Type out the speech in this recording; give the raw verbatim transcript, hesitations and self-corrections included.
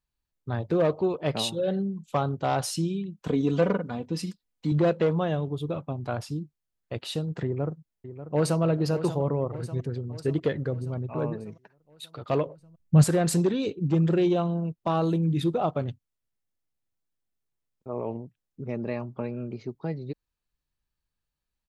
Nah, itu aku Oh, action, fantasi, thriller. Nah, itu sih tiga tema yang aku suka, fantasi, action, thriller. Oh, sama lagi satu horor gitu sih, Mas. Jadi kayak gabungan itu aja oh, suka. Kalau Mas Rian sendiri genre yang paling disuka apa nih? kalau genre yang paling disuka jujur